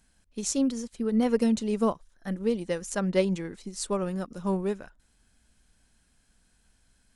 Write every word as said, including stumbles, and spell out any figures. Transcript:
He seemed as if he were never going to leave off, and really there was some danger of his swallowing up the whole river.